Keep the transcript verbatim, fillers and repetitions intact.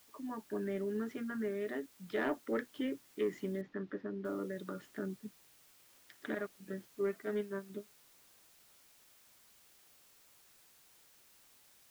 como a poner unos en la nevera ya porque eh, sí me está empezando a doler bastante. Claro, cuando estuve caminando.